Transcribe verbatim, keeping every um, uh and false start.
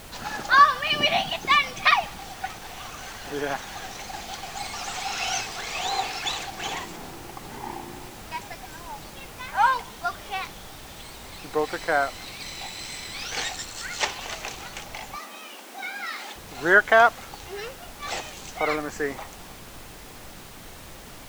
Oh man, we didn't get that in time. Yeah. Oh, broke a cat. You broke a cap. Rear cap? Mm-hmm. Hold on, let me see.